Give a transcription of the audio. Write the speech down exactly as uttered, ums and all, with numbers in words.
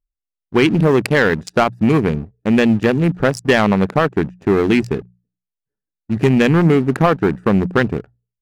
Wait until the carriage stops moving and then gently press down on the cartridge to release it. You can then remove the cartridge from the printer.